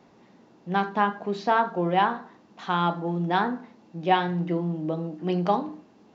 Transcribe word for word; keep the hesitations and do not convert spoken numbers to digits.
Nanakusa Gayu Papadum Jajangmyeon